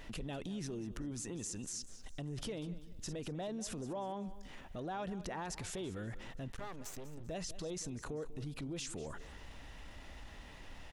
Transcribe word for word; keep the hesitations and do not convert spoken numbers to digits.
could now easily prove his innocence, and the king, to make amends for the wrong, allowed him to ask a favor and promised him the best place in the court that he could wish for.